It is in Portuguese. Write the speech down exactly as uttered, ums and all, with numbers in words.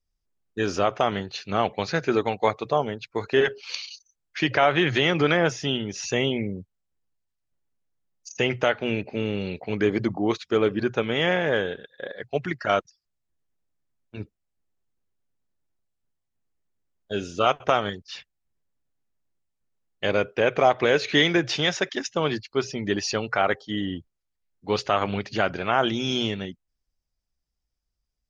Exatamente. Não, com certeza, eu concordo totalmente, porque ficar vivendo, né, assim, sem sem estar com, com, com o devido gosto pela vida também é, é complicado. Hum, Exatamente. Era tetraplégico e ainda tinha essa questão de, tipo assim, dele ser um cara que gostava muito de adrenalina. E